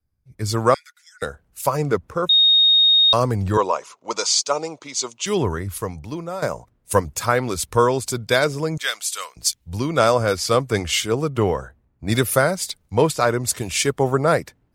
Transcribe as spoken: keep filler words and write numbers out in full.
is around the corner. Find the perfect mom in your life with a stunning piece of jewelry from Blue Nile. From timeless pearls to dazzling gemstones, Blue Nile has something she'll adore. Need it fast? Most items can ship overnight.